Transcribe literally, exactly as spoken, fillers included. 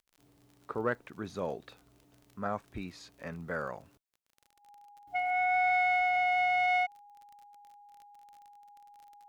Correct result, mouthpiece and barrel.